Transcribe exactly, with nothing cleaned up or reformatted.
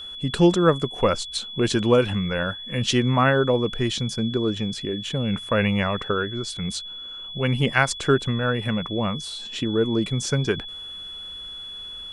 He told her of the quest which had led him there, and she admired all the patience and diligence he had shown in finding out her existence. When he asked her to marry him at once, she readily consented.